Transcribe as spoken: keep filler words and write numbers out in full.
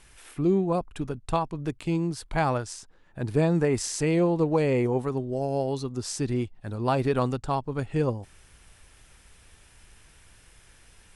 flew up to the top of the king's palace, and then they sailed away over the walls of the city and alighted on the top of a hill.